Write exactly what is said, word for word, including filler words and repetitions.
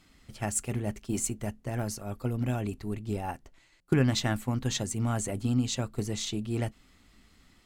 egyházkerület készítette el az alkalomra a liturgiát. Különösen fontos az ima, az egyén és a közösség élet